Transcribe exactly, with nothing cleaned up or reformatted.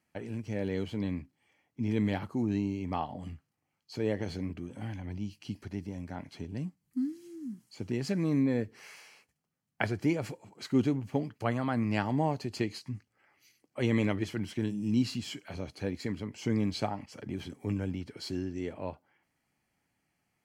Ellen kan jeg lave sådan en, en lille mærke ud i, i marven. Så jeg kan sådan, du ved, lad mig lige kigge på det der en gang til, ikke? Mm. Så det er sådan en... Øh, altså det at skrive det på punkt, bringer mig nærmere til teksten. Og jeg mener, hvis man skal lige sige, altså tage et eksempel som synge en sang, så er det jo sådan underligt at sidde der og